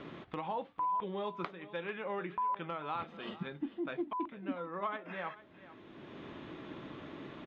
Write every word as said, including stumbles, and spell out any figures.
For the whole f***ing world to see. If they didn't already f***ing know last season, they f***ing know right now.